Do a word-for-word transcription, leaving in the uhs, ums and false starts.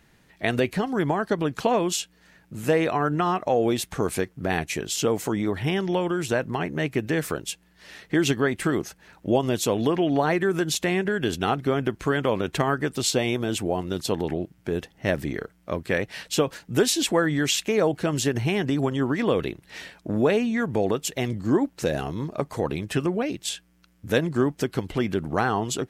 and they come remarkably close, they are not always perfect matches. So for your hand loaders, that might make a difference. Here's a great truth. One that's a little lighter than standard is not going to print on a target the same as one that's a little bit heavier, okay? So this is where your scale comes in handy when you're reloading. Weigh your bullets and group them according to the weights. Then group the completed rounds